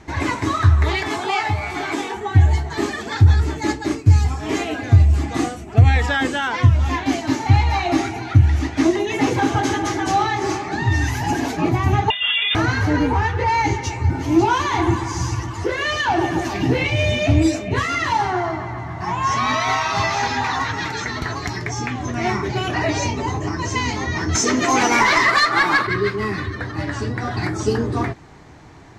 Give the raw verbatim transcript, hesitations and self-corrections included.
Sabay, isa, isa. Humingi na isang pagkakataon. Kailangan mo. one hundred. One, two, three, go! Cinco na lang. Cinco, tag cinco.